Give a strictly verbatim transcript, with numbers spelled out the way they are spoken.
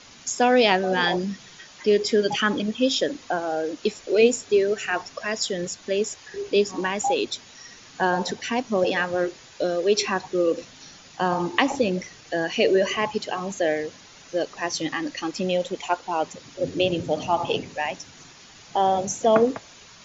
Sorry, everyone. Due to the time limitation, uh, if we still have questions, please leave a message uh, to Paipo in our uh, WeChat group. Um, I think uh, he will be happy to answer the question and continue to talk about the meaningful topic, right? Um, so